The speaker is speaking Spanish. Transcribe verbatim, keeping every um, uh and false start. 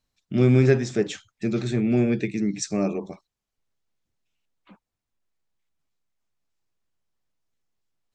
Muy, muy satisfecho. Siento que soy muy, muy tequismiquis con la ropa.